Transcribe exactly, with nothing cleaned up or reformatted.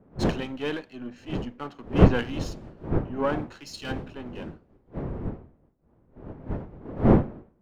Klengel est le fils du peintre paysagiste Johann Christian Klengel.